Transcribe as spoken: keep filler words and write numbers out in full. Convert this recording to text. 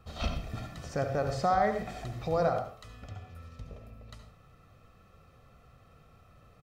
Set that aside and pull it out.